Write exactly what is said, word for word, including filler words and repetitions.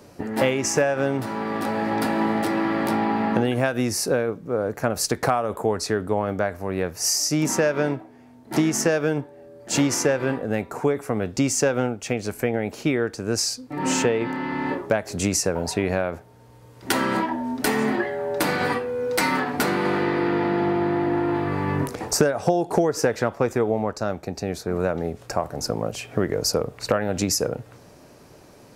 A seven, and then you have these uh, uh, kind of staccato chords here going back and forth. You have C seven, D seven, G seven, and then quick from a D seven, change the fingering here to this shape, back to G seven. So you have so that whole chord section, I'll play through it one more time continuously without me talking so much. Here we go. So starting on G seven.